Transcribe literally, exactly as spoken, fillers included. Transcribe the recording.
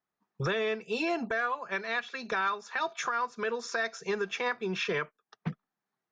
Then Ian Bell and Ashley Giles helped trounce Middlesex in the Championship.